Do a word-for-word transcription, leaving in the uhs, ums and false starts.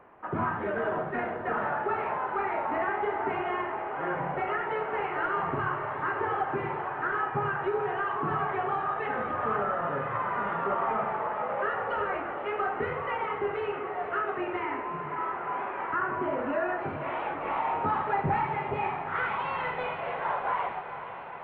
Pop your little sister. Wait, wait, did I just say that? Yeah. Did I just say I'll pop? I tell a bitch, I'll pop you and I'll pop your little sister. I'm sorry, if a bitch say that to me, I'ma be mad. I'll say, you're fuck with president.